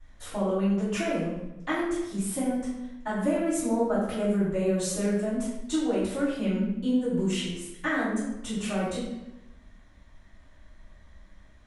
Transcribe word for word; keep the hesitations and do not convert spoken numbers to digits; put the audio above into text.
following the trail, and he sent a very small but clever bear servant to wait for him in the bushes and to try to